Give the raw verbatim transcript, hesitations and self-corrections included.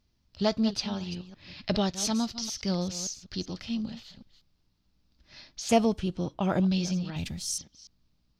let me tell you about some of the skills people came with. Several people are amazing writers.